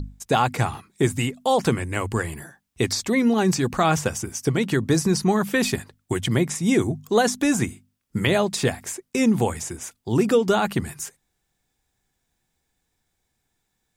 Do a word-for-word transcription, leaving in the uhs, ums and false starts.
dot com is the ultimate no-brainer. It streamlines your processes to make your business more efficient, which makes you less busy. Mail checks, invoices, legal documents.